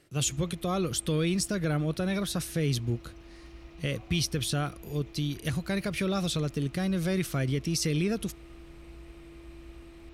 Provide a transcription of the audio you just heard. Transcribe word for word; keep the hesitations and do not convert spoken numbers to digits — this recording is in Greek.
Θα σου πω και το άλλο. Στο Instagram, όταν έγραψα Facebook, ε, πίστεψα ότι έχω κάνει κάποιο λάθος, αλλά τελικά είναι verified, γιατί η σελίδα του